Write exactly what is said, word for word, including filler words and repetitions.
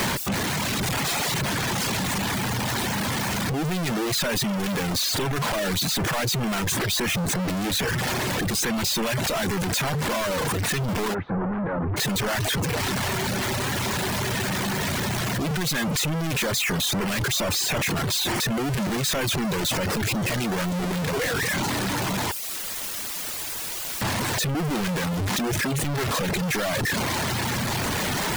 Moving and resizing windows still requires a surprising amount of precision from the user, because they must select either the top bar or thin borders of the window to interact with it. We present two new gestures for the Microsoft's Touch Mouse to move and resize windows by clicking anywhere in the window area. To move the window, do a three-finger click and drag.